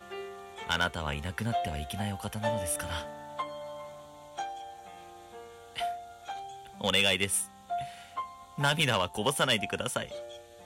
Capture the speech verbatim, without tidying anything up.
あなたはいなくなってはいけないお方なのですから。お願いです。涙はこぼさないでください。